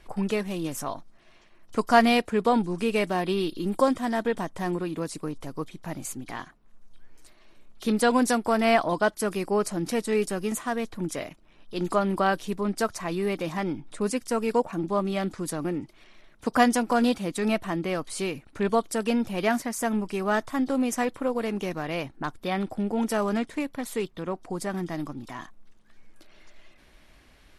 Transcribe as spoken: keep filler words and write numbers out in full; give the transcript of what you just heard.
공개회의에서 북한의 불법 무기 개발이 인권 탄압을 바탕으로 이루어지고 있다고 비판했습니다. 김정은 정권의 억압적이고 전체주의적인 사회 통제, 인권과 기본적 자유에 대한 조직적이고 광범위한 부정은 북한 정권이 대중의 반대 없이 불법적인 대량 살상 무기와 탄도미사일 프로그램 개발에 막대한 공공자원을 투입할 수 있도록 보장한다는 겁니다.